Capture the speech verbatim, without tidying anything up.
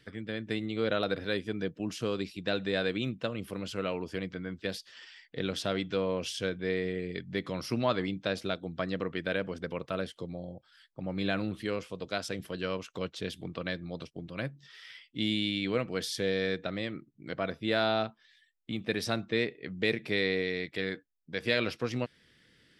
Recientemente, Íñigo, era la tercera edición de Pulso Digital de Adevinta, un informe sobre la evolución y tendencias en los hábitos de, de consumo. Adevinta es la compañía propietaria pues, de portales como, como Mil Anuncios, Fotocasa, Infojobs, Coches punto net, Motos punto net. Y bueno, pues eh, también me parecía interesante ver que, que decía que en los próximos